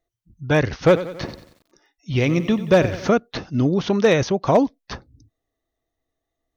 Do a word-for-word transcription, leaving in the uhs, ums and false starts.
Bärfött. Gäng du bärfött, nå som det är så kallt?